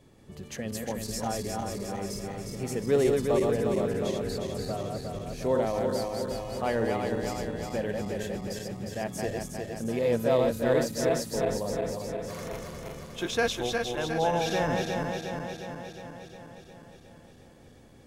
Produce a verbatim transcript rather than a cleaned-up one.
to transform society. He said, really, it's about about short hours, higher wages, better conditions. That's it. And the A F L is very successful. Successful and long-standing.